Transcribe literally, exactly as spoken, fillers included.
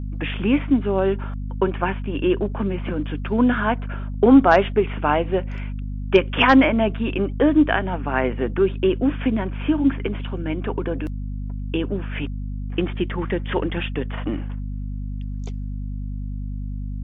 beschließen soll und was die E U-Kommission zu tun hat, um beispielsweise der Kernenergie in irgendeiner Weise durch E U-Finanzierungsinstrumente oder durch E U-Institute zu unterstützen.